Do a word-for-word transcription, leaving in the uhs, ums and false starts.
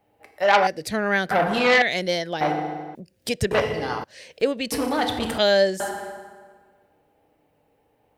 and I would have to turn around, come here, and then like get to bed. No, it would be too much because